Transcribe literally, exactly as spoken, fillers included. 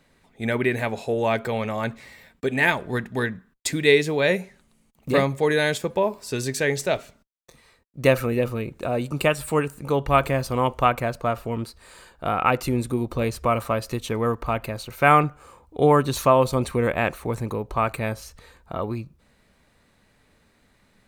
You know, we didn't have a whole lot going on. But now we're we're two days away from yeah. 49ers football, so it's exciting stuff. Definitely, definitely. Uh, you can catch the Fourth Goal podcast on all podcast platforms, uh, iTunes, Google Play, Spotify, Stitcher, wherever podcasts are found, or just follow us on Twitter at Fourth and Goal Podcast. Uh, we